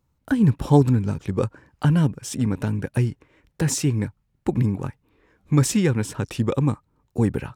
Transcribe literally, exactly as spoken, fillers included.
ꯑꯩꯅ ꯐꯥꯎꯗꯨꯅ ꯂꯥꯛꯂꯤꯕ ꯑꯅꯥꯕ ꯑꯁꯤꯒꯤ ꯃꯇꯥꯡꯗ ꯑꯩ ꯇꯁꯦꯡꯅ ꯄꯨꯛꯅꯤꯡ ꯋꯥꯏ꯫ ꯃꯁꯤ ꯌꯥꯝꯅ ꯁꯥꯊꯤꯕ ꯑꯃ ꯑꯣꯏꯕ꯭ꯔꯥ?